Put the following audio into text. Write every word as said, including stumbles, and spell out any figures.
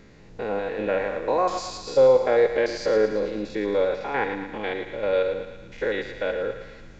uh, and I had a loss, so I, I started looking to uh, time my uh, trades better.